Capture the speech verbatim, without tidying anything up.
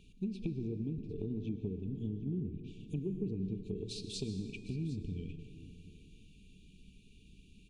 He speaks of matter as you call them as moon, and represent, of course, so much planetary.